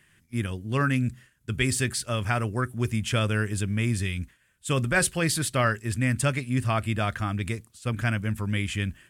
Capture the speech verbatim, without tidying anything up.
you know, learning the basics of how to work with each other is amazing. So the best place to start is Nantucket Youth Hockey dot com to get some kind of information.